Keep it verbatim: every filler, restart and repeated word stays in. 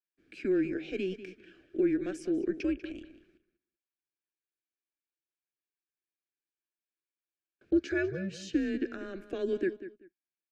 cure your headache or your muscle or joint pain. Well, travelers should um, follow their